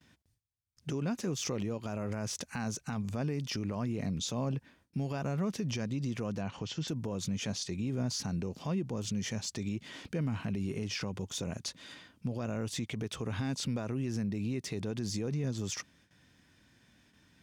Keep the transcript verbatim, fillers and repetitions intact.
دولت استرالیا قرار است از اول جولای امسال مقررات جدیدی را در خصوص بازنشستگی و صندوق‌های بازنشستگی به مرحله اجرا بگذارد. مقرراتی که به طور حتم بر روی زندگی تعداد زیادی از استرالیا